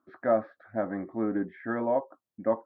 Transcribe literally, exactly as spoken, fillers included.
discussed have included Sherlock, Doctor